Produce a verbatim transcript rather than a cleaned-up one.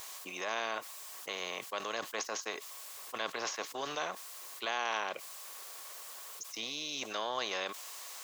actividad. Eh, cuando una empresa se una empresa se funda, claro, sí, no, y además